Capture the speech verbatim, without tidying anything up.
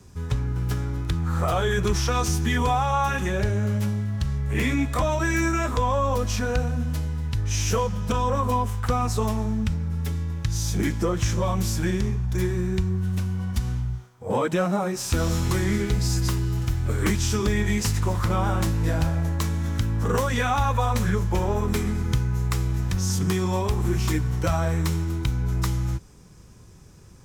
Хай душа співає, інколи регоче, щоб дорого вказом світоч вам світив. Одягайся в милість, гичливість кохання, проявам любові сміло вихід дай.